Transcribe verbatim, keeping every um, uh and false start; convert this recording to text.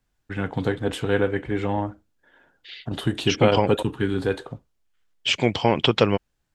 J'ai un contact naturel avec les gens, un truc qui est Je pas, comprends. pas trop prise de tête, quoi. Je comprends totalement.